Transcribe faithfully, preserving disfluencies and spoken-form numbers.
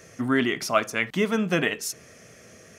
Really exciting. Given that it's